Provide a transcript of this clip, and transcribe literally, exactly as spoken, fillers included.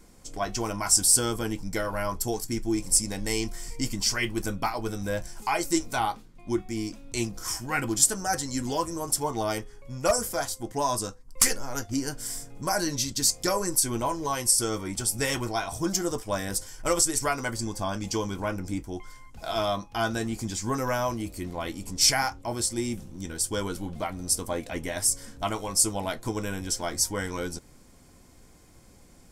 like join a massive server and you can go around, talk to people, you can see their name, you can trade with them, battle with them there. I think that would be incredible. Just imagine you logging onto online, no Festival Plaza, get out of here. Imagine you just go into an online server, you're just there with like a hundred other players, and obviously it's random every single time, you join with random people, um, and then you can just run around, you can like, you can chat, obviously, you know, swear words will be banned and stuff, I, I guess. I don't want someone like coming in and just like swearing loads.